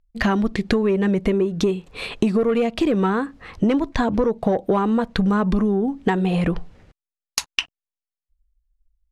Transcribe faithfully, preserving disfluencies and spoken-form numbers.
ka mutitu wina mite mingi iguru ria kirima ni mutamburuko wa matu ma blue na meru.